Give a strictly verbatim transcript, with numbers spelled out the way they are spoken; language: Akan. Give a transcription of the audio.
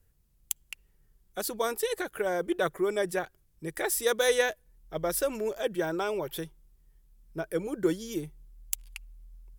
Asubɔnten kakraa bi da kuro n'agya. Ne kɛseɛ bɛyɛ abasamu aduanan nwɔtwe, na emu dɔ yie.